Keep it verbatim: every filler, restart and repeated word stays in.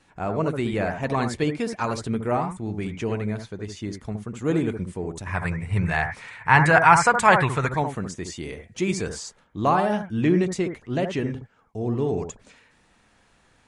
Uh, one of the uh, headline speakers, Alistair McGrath, will be joining us for this year's conference. Really looking forward to having him there. And uh, our subtitle for the conference this year, Jesus, Liar, Lunatic, Legend or Lord?